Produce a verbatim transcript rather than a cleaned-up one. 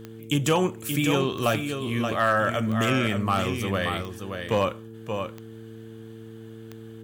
You don't feel you don't like feel you like are you a million are a miles, million away, miles away, but but